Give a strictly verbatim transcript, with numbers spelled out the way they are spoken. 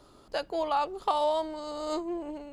แต่กูรักเขาอะมึง